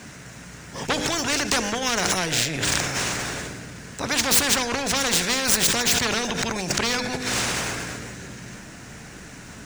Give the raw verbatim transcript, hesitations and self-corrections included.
Ou quando ele demora a agir. Talvez você já orou várias vezes, está esperando por um emprego,